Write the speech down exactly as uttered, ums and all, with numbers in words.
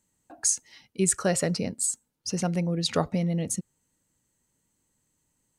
is clairsentience. So something will just drop in and it's